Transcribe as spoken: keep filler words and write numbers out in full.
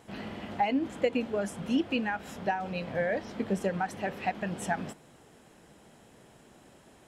and that it was deep enough down in Earth, because there must have happened something